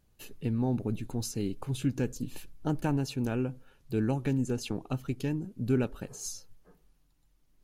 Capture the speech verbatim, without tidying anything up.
est membre du Conseil consultatif international de l'Organisation africaine de la presse.